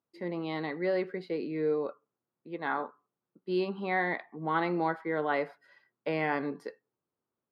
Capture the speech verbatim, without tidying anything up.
tuning in. I really appreciate you, you know, being here, wanting more for your life, and